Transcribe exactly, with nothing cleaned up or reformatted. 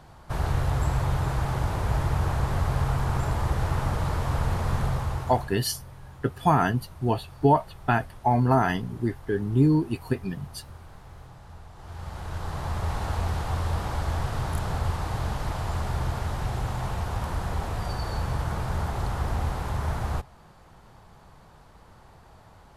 August, the plant was brought back online with the new equipment.